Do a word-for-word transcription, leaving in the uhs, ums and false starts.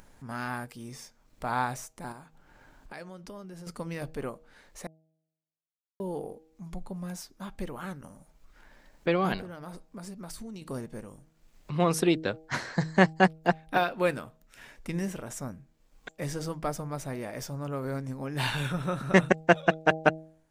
maquis, pasta. Hay un montón de esas comidas, pero o sea, un poco más, más peruano. Peruano. Más, peruano, más, más, más único del Perú. Monstruito. Ah, bueno, tienes razón. Eso es un paso más allá. Eso no lo veo en ningún lado.